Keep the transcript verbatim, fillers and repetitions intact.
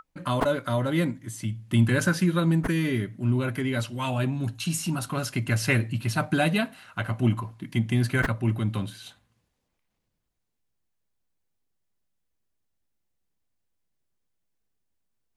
Ahora, ahora bien, si te interesa así realmente un lugar que digas, wow, hay muchísimas cosas que, que hacer y que sea playa, Acapulco. Ti- ti- Tienes que ir a Acapulco entonces.